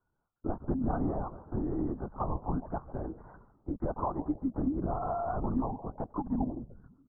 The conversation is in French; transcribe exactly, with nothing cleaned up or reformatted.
La semaine dernière, c'est ce sera votre Scarcel. Et puis après, on était pris, là, un monument, quoi, quatre coupes du monde.